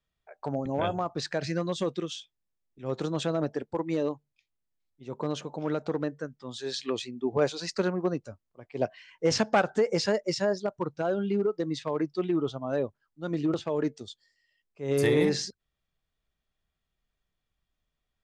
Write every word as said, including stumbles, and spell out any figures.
Como no vamos a pescar sino nosotros, y los otros no se van a meter por miedo, y yo conozco cómo es la tormenta, entonces los indujo a eso. Esa historia es muy bonita. Para que la, esa parte, esa, esa es la portada de un libro de mis favoritos libros, Amadeo, uno de mis libros favoritos, que ¿Sí? es